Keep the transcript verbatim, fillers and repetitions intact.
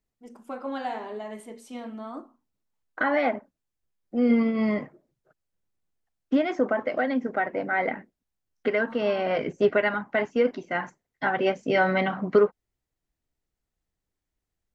Es que fue como la, la decepción, ¿no? A ver, mm, tiene su parte buena y su parte mala. Creo Ajá. que si fuera más parecido, quizás habría sido menos brusco.